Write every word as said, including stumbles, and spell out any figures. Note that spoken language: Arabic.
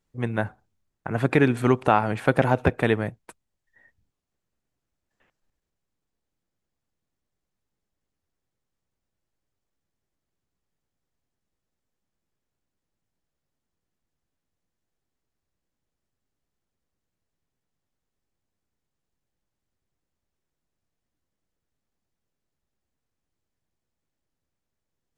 منها. انا فاكر الفلو بتاعها، مش فاكر حتى الكلمات.